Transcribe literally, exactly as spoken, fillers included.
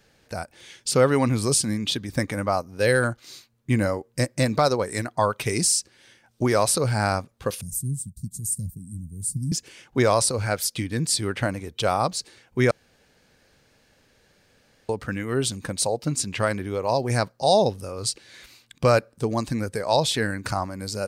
that. So everyone who's listening should be thinking about their, you know, and, and by the way, in our case, we also have professors who teach us stuff at universities. We also have students who are trying to get jobs. We have solopreneurs and consultants and trying to do it all. We have all of those. But the one thing that they all share in common is that